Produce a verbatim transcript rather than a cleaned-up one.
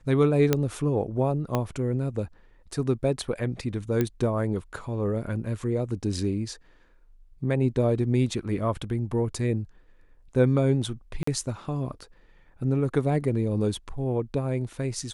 They were laid on the floor, one after another, till the beds were emptied of those dying of cholera and every other disease. Many died immediately after being brought in. Their moans would pierce the heart, and the look of agony on those poor dying faces